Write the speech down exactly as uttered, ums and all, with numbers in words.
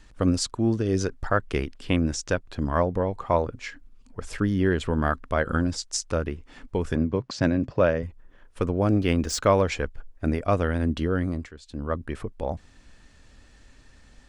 From the school days at Parkgate came the step to Marlborough College, where three years were marked by earnest study, both in books and in play, for the one gained a scholarship and the other an enduring interest in rugby football.